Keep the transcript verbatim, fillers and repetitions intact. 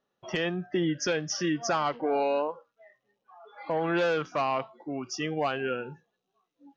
天地正气炸锅，烹饪法古今完人。